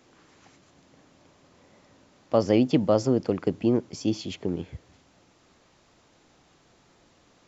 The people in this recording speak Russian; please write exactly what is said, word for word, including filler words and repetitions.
позовите базовый только пин сисечками